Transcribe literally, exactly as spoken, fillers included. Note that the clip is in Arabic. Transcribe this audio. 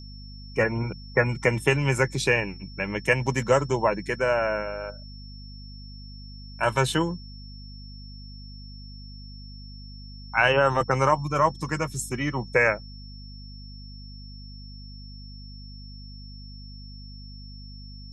كان كان كان فيلم زكي شان لما كان بودي جارد وبعد كده قفشه. ايوه، ما كان ربط ربطه كده في السرير وبتاع.